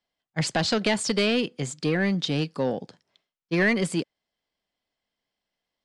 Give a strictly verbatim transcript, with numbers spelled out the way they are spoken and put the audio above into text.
Our special guest today is Darren J. Gold. Darren is the